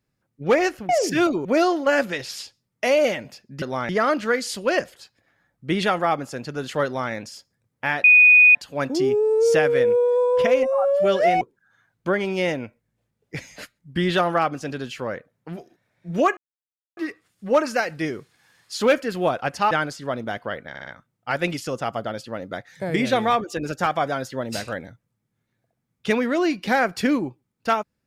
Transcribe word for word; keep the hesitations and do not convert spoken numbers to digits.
with Sue, Will Levis, and DeAndre Swift. Bijan Robinson to the Detroit Lions at twenty-seven. Ooh. Chaos will in bringing in Bijan Robinson to Detroit. What what does that do? Swift is what? A top dynasty running back right now. I think he's still a top five dynasty running back. Oh, Bijan yeah, yeah. Robinson is a top five dynasty running back right now. Can we really have two top